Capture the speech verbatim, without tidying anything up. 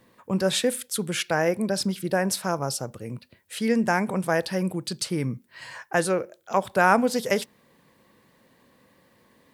und das Schiff zu besteigen, das mich wieder ins Fahrwasser bringt. Vielen Dank und weiterhin gute Themen. Also auch da muss ich echt